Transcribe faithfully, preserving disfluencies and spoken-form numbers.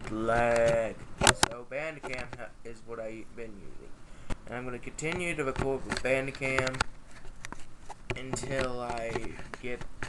lag. So Bandicam is what I've been using. And I'm going to continue to record with Bandicam until I get